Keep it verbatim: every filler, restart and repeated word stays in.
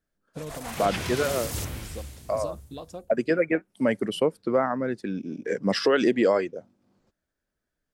ألفين وتمنتاشر بعد كده بالظبط اه ظهر فلاتر. بعد كده جبت مايكروسوفت بقى، عملت ال- مشروع الاي بي اي ده.